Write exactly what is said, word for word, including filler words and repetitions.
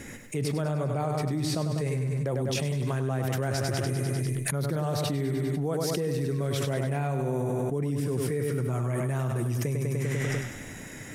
It's when I'm about to do something that will change my life drastically. And I was going to ask you, what scares you the most right now, or what do you feel fearful about right now that you think